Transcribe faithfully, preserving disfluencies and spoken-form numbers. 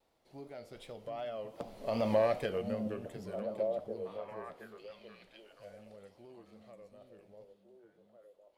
Glue guns that you'll buy out on the market are no good because they don't come to glue. And when it glues and hot enough, it won't.